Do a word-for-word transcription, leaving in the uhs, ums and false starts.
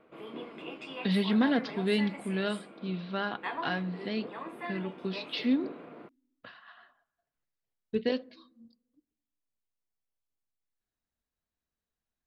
J'ai du mal à trouver une couleur qui va avec le costume. Peut-être